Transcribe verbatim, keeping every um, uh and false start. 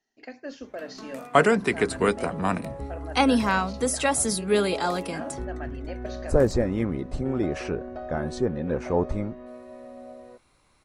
I don't think it's worth that money. Anyhow, this dress is really elegant. 在线英语听力室，感谢您的收听。